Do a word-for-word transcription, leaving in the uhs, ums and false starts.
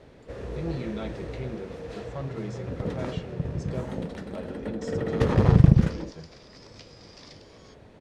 In the United Kingdom, the fundraising profession is governed by the Institute of Fundraising.